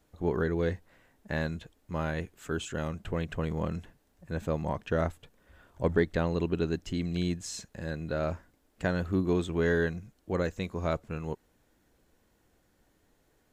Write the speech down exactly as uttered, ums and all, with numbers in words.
talk about right away, and my first round twenty twenty-one N F L mock draft. I'll break down a little bit of the team needs and uh, kind of who goes where and what I think will happen and what